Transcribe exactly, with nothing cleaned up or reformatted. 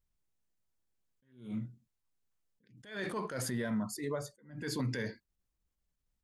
El, el té de coca se llama, sí, básicamente es un té.